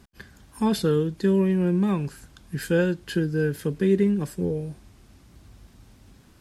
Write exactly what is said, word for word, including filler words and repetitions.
Also, during a month referred to the forbidding of war.